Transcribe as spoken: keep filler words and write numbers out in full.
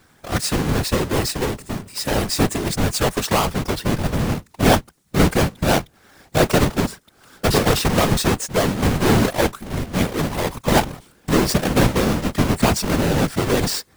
Artsen in de wc deze week die, die zeiden, zitten is net zo verslavend als hier. Ja, oké, okay, ja. Ja, ik ken het goed. Dus als je lang zit, dan wil je ook niet meer omhoog komen. Deze en de publicatie van de F W S